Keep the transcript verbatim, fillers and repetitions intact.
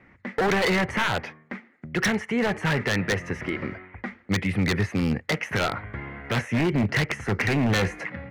Oder eher zart? Du kannst jederzeit dein Bestes geben. Mit diesem gewissen Extra, das jeden Text so klingen lässt,